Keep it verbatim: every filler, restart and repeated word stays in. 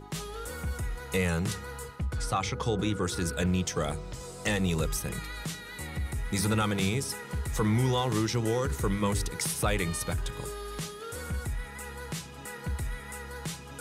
and Sasha Colby versus Anitra, any lip sync. These are the nominees for Moulin Rouge Award for Most Exciting Spectacle.